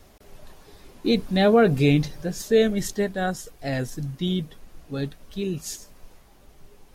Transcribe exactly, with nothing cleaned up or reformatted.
It never gained the same status as did Wade Keels.